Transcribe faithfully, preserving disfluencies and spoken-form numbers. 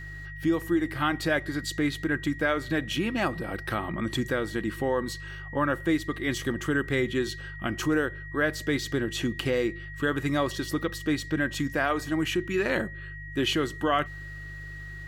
Feel free to contact us at spacespinner two thousand at gmail dot com on the two thousand eighty forums or on our Facebook, Instagram, and Twitter pages. On Twitter, we're at spacespinner two K. For everything else, just look up Spacespinner two thousand and we should be there. This show is brought